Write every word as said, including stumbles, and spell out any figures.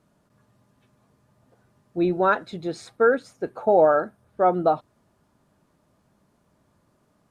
We want to disperse the core from the